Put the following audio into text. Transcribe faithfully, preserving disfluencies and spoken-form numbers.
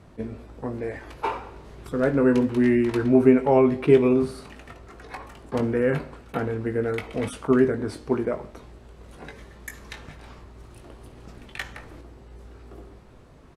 on there. So right now we're removing all the cables on there, and then we're gonna unscrew it and just pull it out.